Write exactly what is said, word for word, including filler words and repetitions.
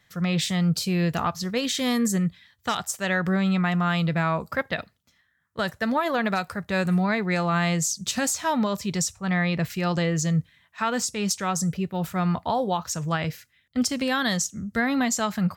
information to the observations and thoughts that are brewing in my mind about crypto. Look, the more I learn about crypto, the more I realize just how multidisciplinary the field is and how the space draws in people from all walks of life. And to be honest, burying myself in